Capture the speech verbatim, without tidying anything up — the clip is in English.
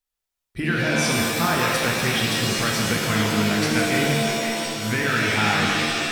Peter has some high expectations for the price of Bitcoin over the next decade. Very high.